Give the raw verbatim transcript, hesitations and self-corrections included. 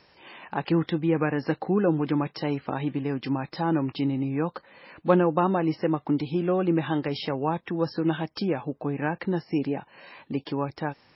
Akihutubia Baraza Kuu la Umoja wa Mataifa hivi leo Jumatano mjini New York, Bwana Obama alisema kundi hilo limehangaisha watu wasio na hatia huko Iraq na Syria, likiwataka